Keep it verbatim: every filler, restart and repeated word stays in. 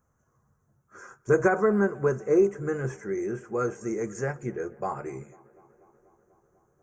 The government with eight ministries was the executive body.